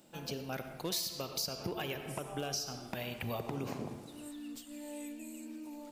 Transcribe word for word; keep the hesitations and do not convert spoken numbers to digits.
Injil Markus bab satu ayat empat belas sampai dua puluh.